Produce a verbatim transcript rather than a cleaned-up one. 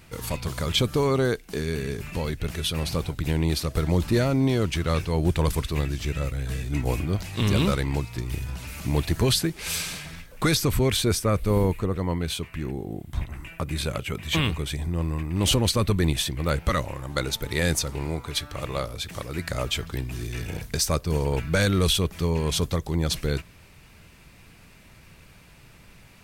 Ho fatto il calciatore e poi perché sono stato opinionista per molti anni ho girato, ho avuto la fortuna di girare il mondo, mm-hmm. di andare in molti, in molti posti. Questo forse è stato quello che mi ha messo più a disagio, diciamo mm. così. Non, non sono stato benissimo, dai, però una bella esperienza, comunque si parla, si parla di calcio, quindi è stato bello sotto, sotto alcuni aspetti.